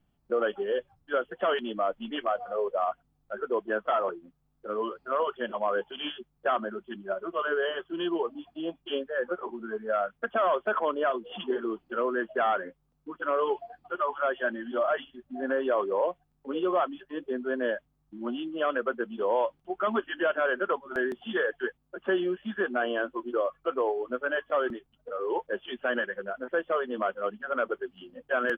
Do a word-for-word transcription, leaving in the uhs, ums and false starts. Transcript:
လုပ်လိုက်တယ်ပြီးတော့sixteenရက်နေ့မှာဒီနေ့မှာကျွန်တော်တို့ဒါလွှတ်တော်ပြန်စတော့ရင်ကျွန်တော်တို့ကျွန်တော်တို့အထင်တော်မှာပဲဆွေးနွေးကြမယ်လို့ထင်နေတာသို့တော်လည်းပဲဆွေးနွေးဖို့အမြင့်ပြင်းတင်တဲ့လွှတ်တော်ကိုယ်စားလှယ်တွေကsixteenယောက်ရှိတယ်လို့ကျွန်တော်တို့လည်းကြားတယ်အခုကျွန်တော်တို့လွှတ်တော်ခရရှာနေပြီးတော့အဲ့ဒီစီစဉ်လေးရောက်ရောဝန်ကြီးချုပ်ကအမြင့်ပြင်းတင်သွင်းတဲ့ဝန်ကြီးနှစ်ယောက်နဲ့ပတ်သက်ပြီးတော့ကိုကန့်ကွက်တင်ပြထားတဲ့လွှတ်တော်ကိုယ်စားလှယ်တွေရှိတဲ့အတွက်အချိန်ယူစီစဉ်နိုင်ရန်ဆိုပြီးတော့လွှတ်တော်ကိုtwenty-sixရက်နေ့ကျွန်တော်တို့ရွှေ့ဆိုင်းလိုက်တယ်ခင်ဗျtwenty-sixရက်နေ့မှာကျွန်တော်ဒီကိစ္စနဲ့ပတ်သက်ပြီးပြန်လဲ